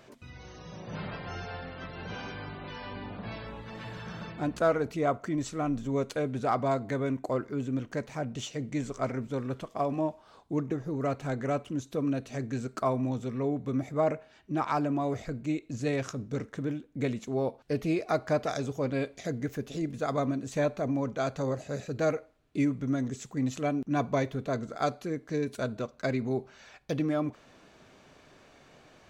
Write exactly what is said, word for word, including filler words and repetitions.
أنتر تي أب كوينسلاند زوت بزعبا جبن قلعو زملكت حدش حجز قرب زلو تقاومو ودب حورات هاجرات مستمنة حجز قاومو زلو بمحبار نعلماو حجي زي خبر كبل قليجو اتي أكاتا عزخون حج فتحي بزعبا من اسيات مودات ورحي حدر إيو بمنجس كوينسلاند نابايتو تاقزات كتصدق قريبو ادميهم